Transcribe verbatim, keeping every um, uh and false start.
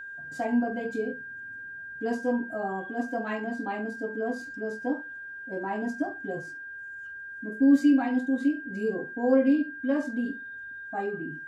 Sign बदलायचे, प्लसचं प्लसचं minus, मायनसचं plus, प्लसचं मायनसचं plus. Mug to C minus two C zero, four D plus D five D.